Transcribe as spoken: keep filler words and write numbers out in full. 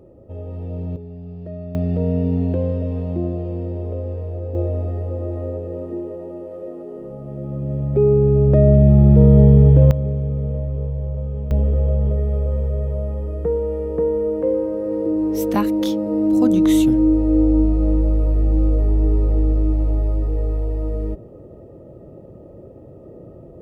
Stark Productions.